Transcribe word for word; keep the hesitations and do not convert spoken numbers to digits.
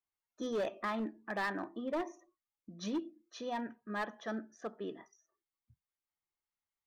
Kie ajn rano iras, ĝi ĉiam marĉon sopiras.